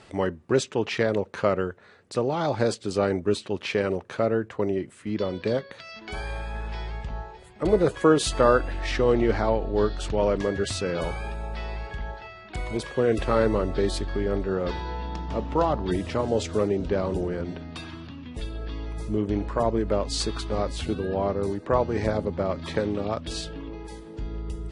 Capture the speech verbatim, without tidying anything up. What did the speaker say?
my Bristol channel cutter. It's a Lyle Hess designed Bristol channel cutter, twenty-eight feet on deck. I'm going to first start showing you how it works while I'm under sail. At this point in time I'm basically under a, a broad reach, almost running downwind. Moving probably about six knots through the water. We probably have about ten knots.